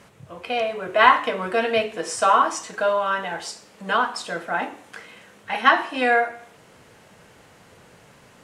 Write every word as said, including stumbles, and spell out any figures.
Okay, we're back and we're going to make the sauce to go on our not stir fry. I have here